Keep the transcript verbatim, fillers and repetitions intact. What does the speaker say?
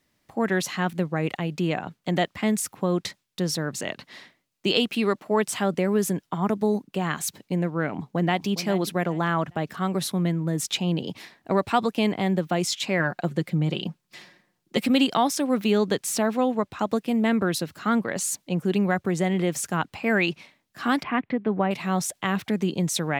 reporters have the right idea and that Pence, quote, deserves it. The A P reports how there was an audible gasp in the room when that detail was read aloud by Congresswoman Liz Cheney, a Republican and the vice chair of the committee. The committee also revealed that several Republican members of Congress, including Representative Scott Perry, contacted the White House after the insurrection.